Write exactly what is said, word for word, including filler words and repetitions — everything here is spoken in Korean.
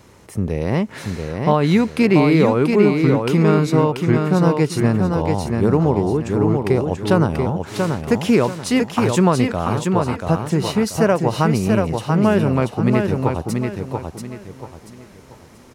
같은데 어, 이웃끼리 어, 얼굴 붉히면서 불편하게 지내는 거 여러모로 좋을 게 없잖아요. 없잖아요. 특히 옆집 특히 아주머니가, 아주머니가 아파트 실세라고 하니 정말 정말 고민이 될 것 같아요.